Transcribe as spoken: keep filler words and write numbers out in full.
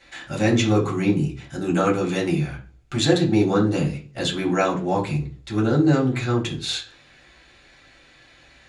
of Angelo Carini and Leonardo Venier, presented me one day, as we were out walking, to an unknown countess.